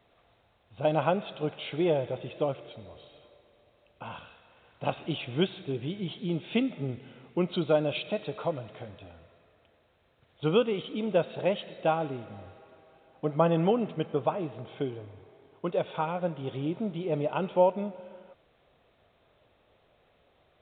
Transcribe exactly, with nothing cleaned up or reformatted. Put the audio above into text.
Seine Hand drückt schwer, dass ich seufzen muss. Ach, dass ich wüsste, wie ich ihn finden und zu seiner Stätte kommen könnte. So würde ich ihm das Recht darlegen und meinen Mund mit Beweisen füllen und erfahren die Reden, die er mir antworten